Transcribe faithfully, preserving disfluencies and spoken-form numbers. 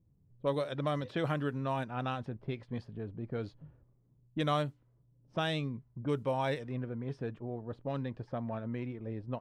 So I've got at the moment two hundred nine unanswered text messages because, you know, saying goodbye at the end of a message or responding to someone immediately is not